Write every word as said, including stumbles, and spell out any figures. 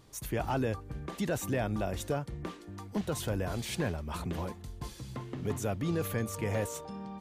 ist für alle, die das Lernen leichter und das Verlernen schneller machen wollen. Mit Sabine Fenske-Hess